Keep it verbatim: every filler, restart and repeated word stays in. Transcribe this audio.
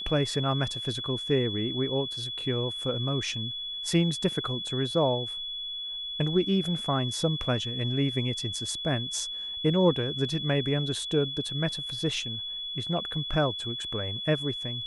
place in our metaphysical theory we ought to secure for emotion seems difficult to resolve, and we even find some pleasure in leaving it in suspense in order that it may be understood that a metaphysician is not compelled to explain everything.